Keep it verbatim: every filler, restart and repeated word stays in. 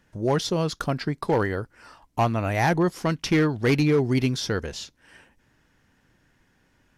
Warsaw's Country Courier on the Niagara Frontier Radio Reading Service.